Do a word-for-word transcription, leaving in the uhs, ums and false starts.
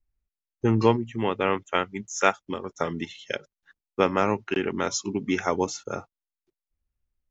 هنگامی که مادرم فهمید سخت مرا تنبیه کرد و مرا غیرمسئول و بیحواس فهمید.